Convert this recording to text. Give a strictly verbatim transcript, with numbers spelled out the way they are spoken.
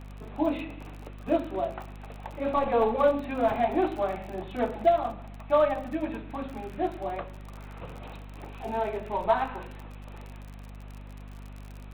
push this way. If I go one, two, and I hang this way, and then strip it down, all you have to do is just push me this way, and then I get thrown backwards.